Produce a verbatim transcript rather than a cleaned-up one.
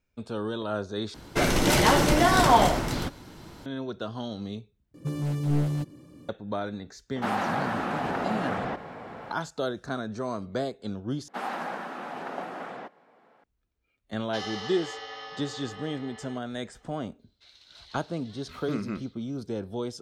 to a realization with the homie about an experience. I started kind of drawing back and research. And like with this, this just brings me to my next point. I think just crazy mm-hmm. people use that voice